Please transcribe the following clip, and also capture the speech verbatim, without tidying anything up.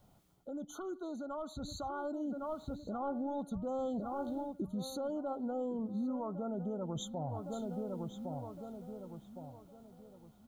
And the truth is, in our society, in our, society, in our world today, our world if you say that name, you are going to get a response. You are going to get a response.